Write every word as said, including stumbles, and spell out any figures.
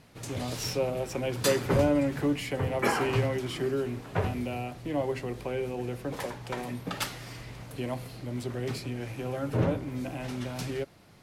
You know, it's uh, it's a nice break for them and the coach. I mean, obviously, you know, he's a shooter, and, and uh, you know, I wish I would have played a little different, but um, you know, them's the breaks. You you learn from it, and and uh, you.